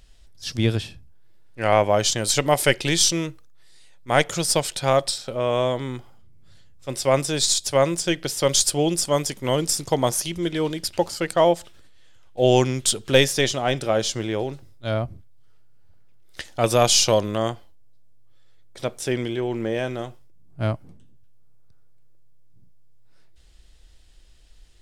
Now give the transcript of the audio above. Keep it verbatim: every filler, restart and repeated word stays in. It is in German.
Schwierig. Ja, weiß ich nicht. Also ich habe mal verglichen, Microsoft hat ähm, von zwanzig zwanzig bis zwanzig zweiundzwanzig neunzehn Komma sieben Millionen Xbox verkauft und PlayStation einunddreißig Millionen. Ja. Also hast schon, ne? Knapp zehn Millionen mehr, ne? Ja.